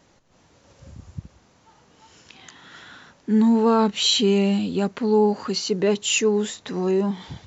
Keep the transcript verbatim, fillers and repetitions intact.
ну вообще я плохо себя чувствую